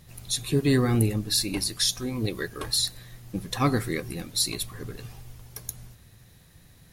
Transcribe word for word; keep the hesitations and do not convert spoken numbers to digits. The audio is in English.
Security around the embassy is extremely rigorous, and photography of the embassy is prohibited.